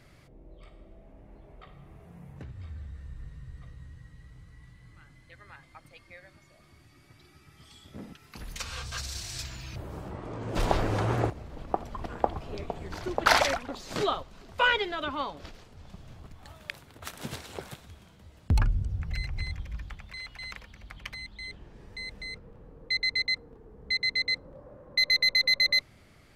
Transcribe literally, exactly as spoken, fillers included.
Never mind. I'll take care of it myself. I don't care if you're stupid or slow. Find another home.